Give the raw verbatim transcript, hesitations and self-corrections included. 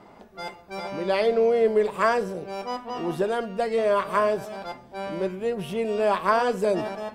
من العين ومن الحزن وسلام دقي يا حسن من رمش اللي حزن